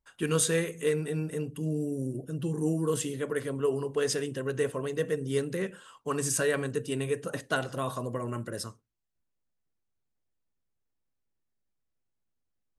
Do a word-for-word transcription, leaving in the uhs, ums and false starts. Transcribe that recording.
Yo no sé en, en, en tu, en tu rubro si es que, por ejemplo, uno puede ser intérprete de forma independiente o necesariamente tiene que t- estar trabajando para una empresa.